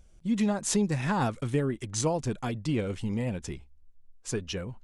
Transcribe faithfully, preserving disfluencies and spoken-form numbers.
"You do not seem to have a very exalted idea of humanity," said Joe.